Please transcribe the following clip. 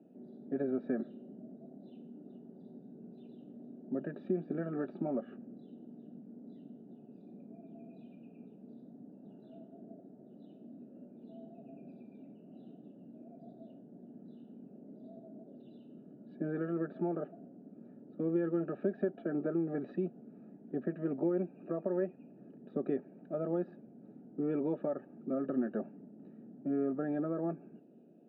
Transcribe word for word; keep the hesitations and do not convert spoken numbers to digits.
it is the same, but it seems a little bit smaller. Seems a little bit smaller. So we are going to fix it and then we'll see if it will go in proper way. It's okay. Otherwise we will go for the alternative. We will bring another one.